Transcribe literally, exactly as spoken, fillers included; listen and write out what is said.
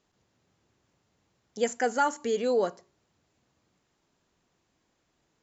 я сказал вперед